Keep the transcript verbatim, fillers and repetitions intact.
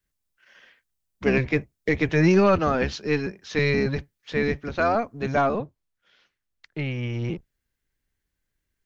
Pero el que, el que te digo, no, es, el- se, des- se desplazaba de lado y